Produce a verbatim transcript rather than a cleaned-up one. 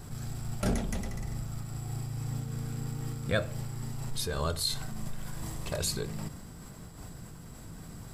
Yep. So let's test it.